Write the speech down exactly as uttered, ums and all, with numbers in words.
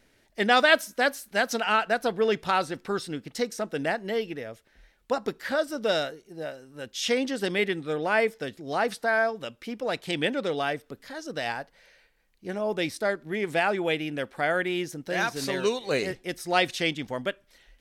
And now that's, that's, that's an, that's a really positive person who can take something that negative, but because of the, the, the changes they made into their life, the lifestyle, the people that came into their life, because of that, you know, they start reevaluating their priorities and things. Absolutely. And it, it's life-changing for them. But